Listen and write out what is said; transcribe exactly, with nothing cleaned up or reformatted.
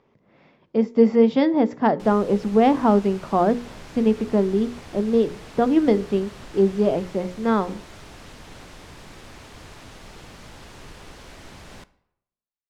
its decision has cut down its warehousing costs significantly and made documenting easier access now